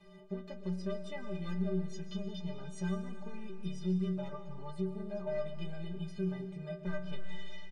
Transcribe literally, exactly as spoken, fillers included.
Puta posvećujemo jednom nesvakidašnjem ansamblu koji izvodi baroknu muziku na originalnim instrumentima epohe.